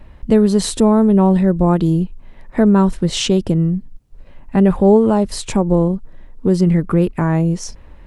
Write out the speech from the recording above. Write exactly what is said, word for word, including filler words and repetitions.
There was a storm in all her body, her mouth was shaken, and a whole life's trouble was in her great eyes.